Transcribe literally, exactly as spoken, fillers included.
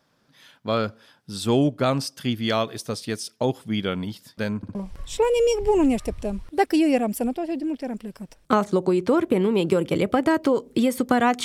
Weil so ganz trivial ist das jetzt auch wieder nicht, denn... Și la nimic bun nu ne așteptăm. Dacă eu eram sănătos, eu de mult eram plecat. Alt locuitor, pe nume Gheorghe Lepădatu, e supărat